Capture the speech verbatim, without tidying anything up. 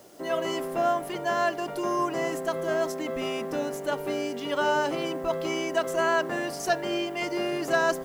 Les formes finales de tous les starters, Sleepy, Toad, Starfy, Jiraim, Porky, Dark, Samus, Sammy, Medusa,